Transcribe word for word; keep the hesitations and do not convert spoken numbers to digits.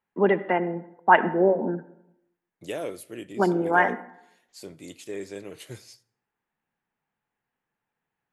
would have been quite warm. Yeah, it was pretty decent. When you we went. Some beach days in, which was